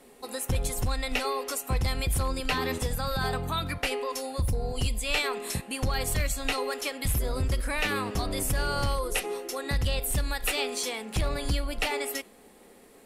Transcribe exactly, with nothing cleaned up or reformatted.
All these bitches wanna know, cause for them it's only matters. There's a lot of hungry people who will fool you down. Be wiser so no one can be stealing the crown. All these hoes wanna get some attention, killing you with kindness.